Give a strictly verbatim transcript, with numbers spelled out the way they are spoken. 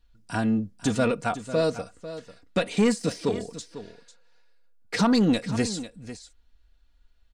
and develop that further. But here's the thought. Coming this